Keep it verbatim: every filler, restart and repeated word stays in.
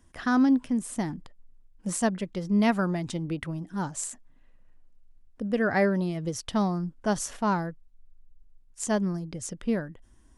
Common consent. The subject is never mentioned between us. The bitter irony of his tone thus far suddenly disappeared.